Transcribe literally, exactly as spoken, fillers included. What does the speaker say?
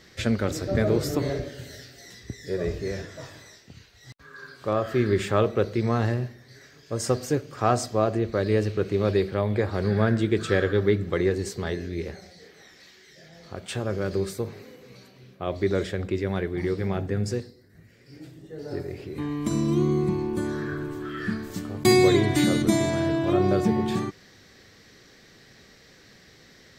दर्शन कर सकते हैं दोस्तों। ये देखिए काफ़ी विशाल प्रतिमा है और सबसे ख़ास बात ये पहली ऐसी प्रतिमा देख रहा हूँ कि हनुमान जी के चेहरे पे भी एक बढ़िया सी स्माइल भी है। अच्छा लग रहा है दोस्तों, आप भी दर्शन कीजिए हमारे वीडियो के माध्यम से। ये देखिए काफ़ी बड़ी विशाल प्रतिमा है और अंदर से कुछ